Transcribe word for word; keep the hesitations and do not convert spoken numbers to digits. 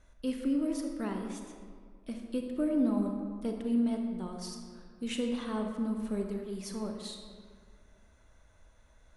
If we were surprised, if it were known that we met thus, we should have no further resource.